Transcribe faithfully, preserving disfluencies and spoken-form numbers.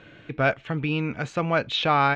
but from being a somewhat shy